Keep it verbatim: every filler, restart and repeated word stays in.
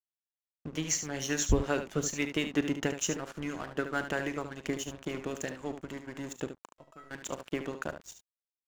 These measures will help facilitate the detection of new underground telecommunication cables and hopefully reduce the occurrence of cable cuts.